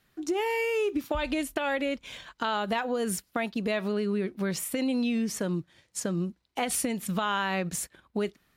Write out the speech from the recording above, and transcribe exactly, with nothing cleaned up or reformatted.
Day before I get started, uh, that was Frankie Beverly. We're, we're sending you some some Essence vibes with